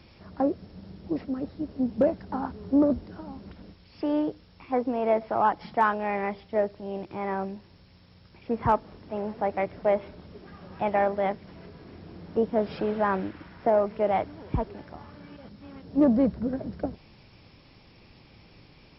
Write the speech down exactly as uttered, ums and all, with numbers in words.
I wish my healing back up, not down. She has made us a lot stronger in our stroking, and um, she's helped things like our twists and our lifts because she's um, so good at technical. You did great.